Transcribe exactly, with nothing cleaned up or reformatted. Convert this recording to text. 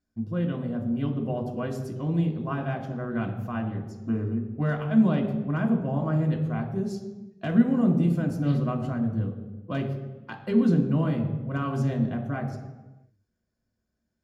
and played only have kneeled the ball twice. It's the only live action I've ever gotten in five years. Really? Where I'm like, when I have a ball in my hand at practice, everyone on defense knows what I'm trying to do. Like, it was annoying when I was in at practice.